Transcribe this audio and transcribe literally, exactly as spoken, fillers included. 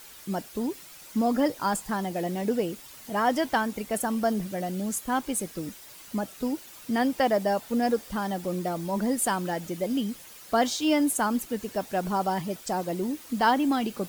ಮತ್ತು ಮೊಘಲ್ ಆಸ್ಥಾನಗಳ ನಡುವೆ ರಾಜತಾಂತ್ರಿಕ ಸಂಬಂಧಗಳನ್ನು ಸ್ಥಾಪಿಸಿತು ಮತ್ತು ನಂತರದ ಪುನರುತ್ಥಾನಗೊಂಡ ಮೊಘಲ್ ಸಾಮ್ರಾಜ್ಯದಲ್ಲಿ ಪರ್ಷಿಯನ್ ಸಾಂಸ್ಕೃತಿಕ ಪ್ರಭಾವ ಹೆಚ್ಚಾಗಲು ದಾರಿ ಮಾಡಿಕೊಟ್ಟಿತು.